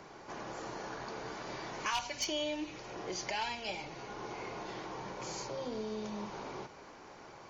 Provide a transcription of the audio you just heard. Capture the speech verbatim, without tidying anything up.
Alpha team is going in. Let's see.